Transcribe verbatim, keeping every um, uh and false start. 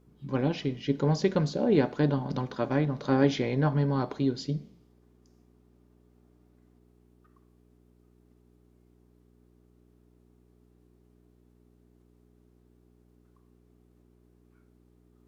Voilà, j'ai j'ai commencé comme ça et après dans, dans le travail, dans le travail j'ai énormément appris aussi.